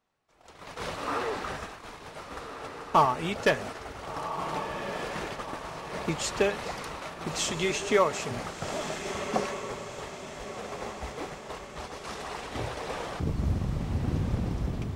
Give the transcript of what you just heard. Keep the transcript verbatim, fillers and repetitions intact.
A, i ten. I, cztery, i trzydzieści osiem.